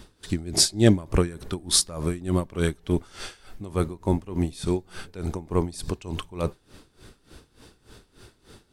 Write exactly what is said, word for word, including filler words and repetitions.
Więc nie ma projektu ustawy i nie ma projektu nowego kompromisu. Ten kompromis z początku lat